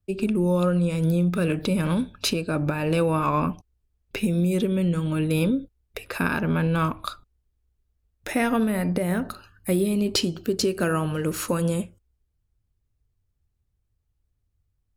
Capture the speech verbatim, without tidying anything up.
kilworo ni anyim pa lutino tye ka bale woko pi miti me nongo lim pi kare manok. Peko me adek aye ni tic pe tye ka romo lupwonye.